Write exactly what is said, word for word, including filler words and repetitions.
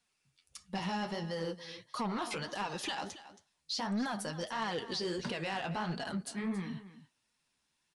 behöver vi komma från ett överflöd. Känna att så här, vi är rika, vi är abundant. Mm.